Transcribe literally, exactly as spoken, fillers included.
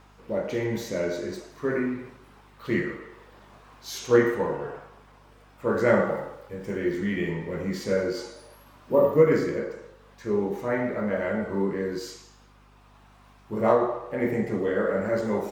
what James says is pretty clear, straightforward. For example, in today's reading, when he says, what good is it to find a man who is without anything to wear and has no